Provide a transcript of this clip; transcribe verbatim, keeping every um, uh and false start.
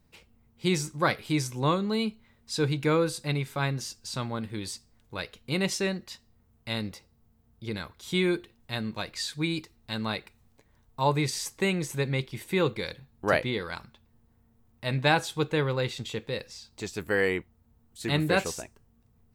he's right. He's lonely. So he goes and he finds someone who's like innocent and, you know, cute and like sweet and like all these things that make you feel good right. to be around. And that's what their relationship is. Just a very superficial thing.